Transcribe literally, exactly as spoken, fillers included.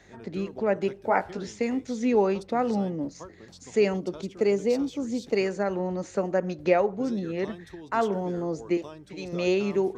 matrícula de quatrocentos e oito alunos, sendo que trezentos e três alunos são da Miguel Bunir, alunos de primeiro